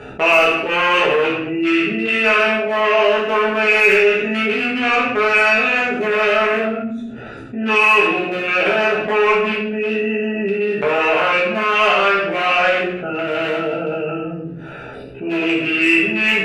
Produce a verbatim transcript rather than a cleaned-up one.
Ogni uomo è mia presence, non è holding me by my right hand. To be